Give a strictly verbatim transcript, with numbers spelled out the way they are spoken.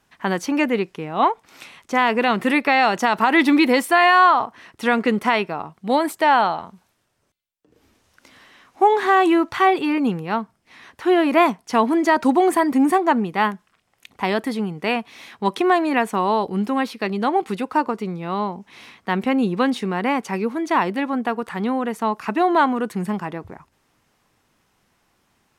하나 챙겨드릴게요. 자, 그럼 들을까요? 자, 바를 준비 됐어요. 드렁큰 타이거, 몬스터. 홍하유팔십일 님이요. 토요일에 저 혼자 도봉산 등산 갑니다. 다이어트 중인데 워킹맘이라서 운동할 시간이 너무 부족하거든요. 남편이 이번 주말에 자기 혼자 아이들 본다고 다녀오래서 가벼운 마음으로 등산 가려고요.